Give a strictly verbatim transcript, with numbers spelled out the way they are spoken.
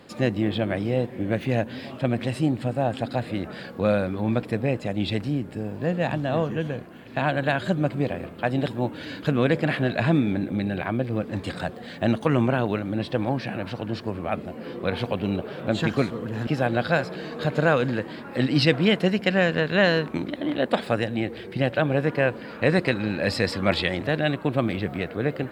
نادي جمعيات بما فيها فما ثلاثين فضاء ثقافي ومكتبات يعني جديد. لا لا عندنا لا لا لا خدمه كبيره يعني. قاعدين نخدموا خدمه، ولكن احنا الاهم من, من العمل هو الانتقاد. ان نقول لهم راهو ما نجتمعوش احنا باش نقعدوا نشكروا في بعضنا ولا باش نقعدوا فهمتي كل كيس على خاص، خاطر راهو الايجابيات هذيك لا, لا لا يعني لا تحفظ يعني في نهايه الامر. هذاك هذاك الاساس المرجعين، لا يكون فما ايجابيات ولكن